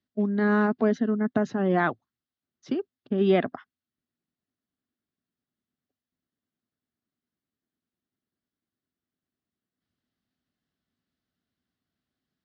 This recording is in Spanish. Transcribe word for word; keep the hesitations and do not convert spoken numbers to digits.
una, puede ser una taza de agua, ¿sí? Que hierva.